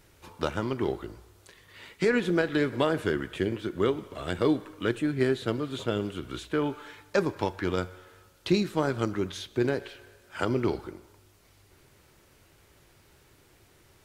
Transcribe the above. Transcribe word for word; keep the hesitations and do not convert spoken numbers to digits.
The Hammond Organ. Here is a medley of my favourite tunes that will, I hope, let you hear some of the sounds of the still ever-popular T five hundred Spinet Hammond Organ.